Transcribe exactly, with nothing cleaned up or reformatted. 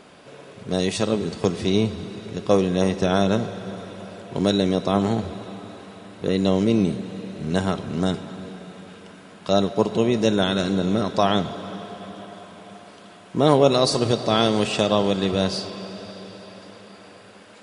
ما يشرب يدخل فيه لقول الله تعالى ومن لم يطعمه فإنه مني. النهر الماء. قال القرطبي دل على أن الماء طعام. ما هو الأصل في الطعام والشراب واللباس؟